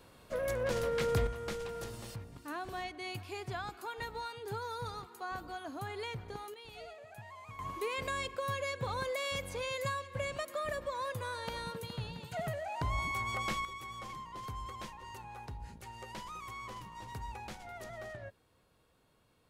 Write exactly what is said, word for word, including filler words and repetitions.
আমায় দেখে যখন বন্ধু পাগল হইলে তুমি, বিনয় করে বলেছিলাম প্রেম করব না আমি।